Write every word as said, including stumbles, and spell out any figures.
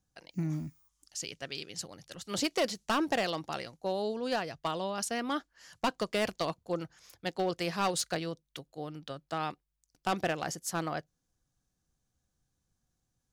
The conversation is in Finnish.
niin kuin, mm. siitä Viivin suunnittelusta. No sitten tietysti Tampereella on paljon kouluja ja paloasema. Pakko kertoa, kun me kuultiin hauska juttu, kun tota, tamperelaiset sanoivat, että